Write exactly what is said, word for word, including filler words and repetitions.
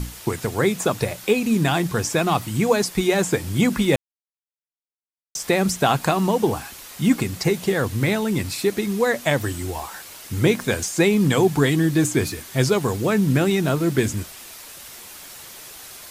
with rates up to eighty-nine percent off U S P S and U P S. Stamps dot com mobile app. You can take care of mailing and shipping wherever you are. Make the same no-brainer decision as over one million other businesses.